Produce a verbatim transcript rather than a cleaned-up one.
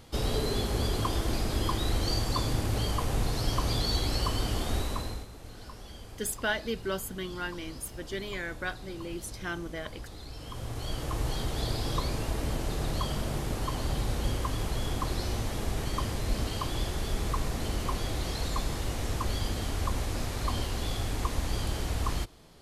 Despite their blossoming romance, Virginia abruptly leaves town without ex-